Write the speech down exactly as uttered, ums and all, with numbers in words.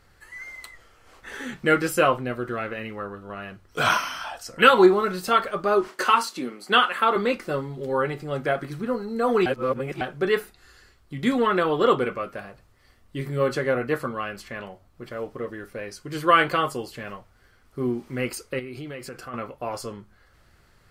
Note to self, never drive anywhere with Ryan. Sorry. No, we wanted to talk about costumes, not how to make them or anything like that, because we don't know anything about that. But if you do want to know a little bit about that, you can go check out a different Ryan's channel, which I will put over your face, which is Ryan Console's channel, who makes a he makes a ton of awesome